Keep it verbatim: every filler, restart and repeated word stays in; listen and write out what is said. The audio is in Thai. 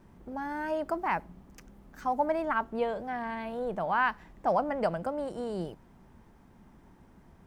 ไม่ก็แบบเขาก็ไม่ได้รับเยอะไงแต่ว่าแต่ว่ามันเดี๋ยวมันก็มีอีก